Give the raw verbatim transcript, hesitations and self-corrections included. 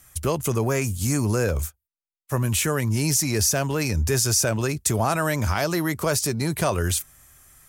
built for the way you live. From ensuring easy assembly and disassembly to honoring highly requested new colors,